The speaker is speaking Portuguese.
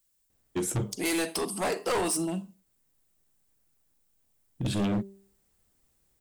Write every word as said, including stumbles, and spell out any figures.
Isso. Ele é todo vaidoso, né? Gente,